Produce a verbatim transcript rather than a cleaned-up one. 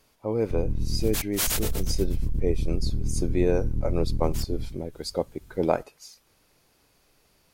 However, surgery is still considered for patients with severe unresponsive microscopic colitis.